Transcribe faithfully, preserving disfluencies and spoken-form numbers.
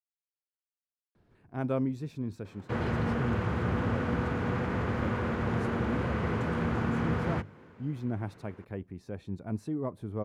And our musician in session using the hashtag the K P Sessions, and see what we're up to as well.